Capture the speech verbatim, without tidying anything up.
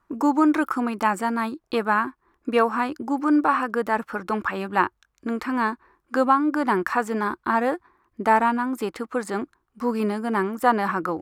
गुबुन रोखोमै दाजानाय एबा बेवहाय गुबुन बाहागोदारफोर दंफायोब्ला, नोंथाङा गोबां गोनां खाजोना आरो दारानां जेथोफोरजों भुगिनो गोनां जानो हागौ।